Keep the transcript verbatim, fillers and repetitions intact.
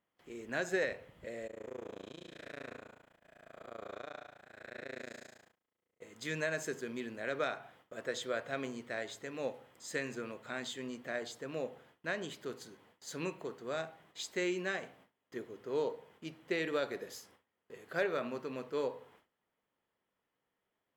なぜ、じゅうなな節を見るならば、私は民に対しても先祖の慣習に対しても何一つ背くことはしていないということを言っているわけです。彼はもともと